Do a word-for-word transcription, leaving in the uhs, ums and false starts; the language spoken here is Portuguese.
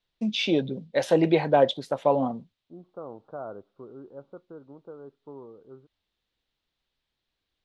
Sentido, essa liberdade que você tá falando? Então, cara, tipo, eu essa pergunta ela é tipo, eu